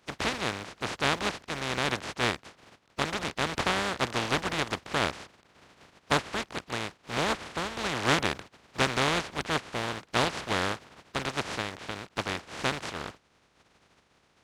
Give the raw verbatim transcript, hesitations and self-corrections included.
Established in the United States under the empire of the liberty of the press, are frequently more firmly rooted than those which are formed elsewhere under the sanction of a censor.